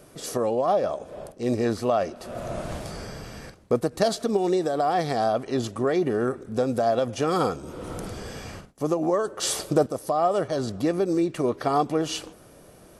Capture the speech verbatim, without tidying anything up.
for a while in his light. But the testimony that I have is greater than that of John. For the works that the Father has given me to accomplish,